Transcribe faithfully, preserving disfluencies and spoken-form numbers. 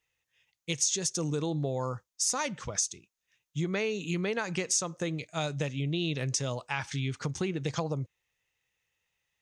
It's just a little more side questy. You may you may not get something uh, that you need until after you've completed. They call them